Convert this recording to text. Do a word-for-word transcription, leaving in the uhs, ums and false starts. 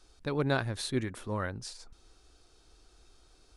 that would not have suited Florence.